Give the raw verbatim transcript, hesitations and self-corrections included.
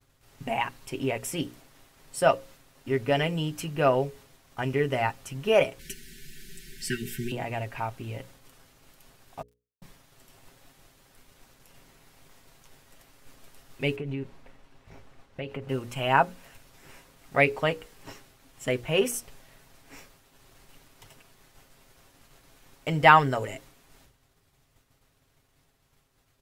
that to E X E. So you're gonna need to go under that to get it. So for me, I gotta copy it. Make a new, make a new tab. Right click, say paste, and download it.